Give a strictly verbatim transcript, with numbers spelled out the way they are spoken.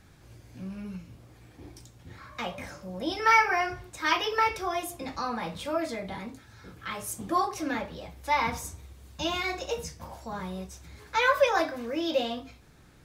Mm. I cleaned my room, tidied my toys, and all my chores are done. I spoke to my B F Fs, and it's quiet. I don't feel like reading,